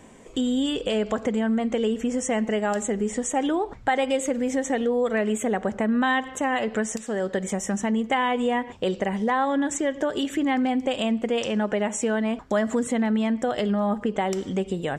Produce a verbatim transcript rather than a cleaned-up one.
y eh, posteriormente el edificio se ha entregado al Servicio de Salud para que el Servicio de Salud realice la puesta en marcha, el proceso de autorización sanitaria, el traslado, ¿no es cierto? Y finalmente entre en operaciones o en funcionamiento el nuevo hospital de Quillón.